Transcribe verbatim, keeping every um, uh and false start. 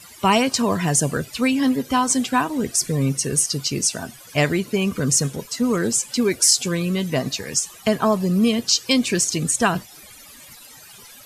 Viator has over three hundred thousand travel experiences to choose from. Everything from simple tours to extreme adventures and all the niche, interesting stuff.